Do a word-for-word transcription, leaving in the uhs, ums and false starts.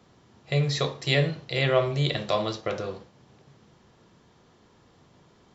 Heng Siok Tian A Ramli and Thomas Braddell